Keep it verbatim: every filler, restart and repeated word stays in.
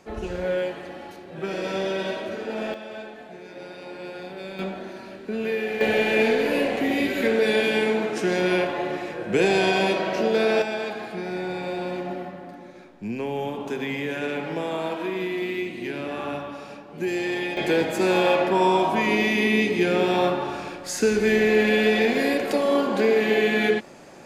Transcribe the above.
Sveta